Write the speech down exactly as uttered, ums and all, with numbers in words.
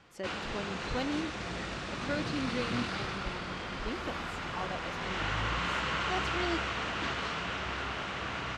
It said twenty twenty, a protein drink, and I think that's all that was in it. That's really